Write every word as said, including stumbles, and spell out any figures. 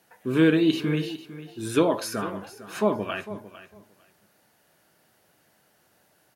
würde ich mich sorgsam vorbereiten.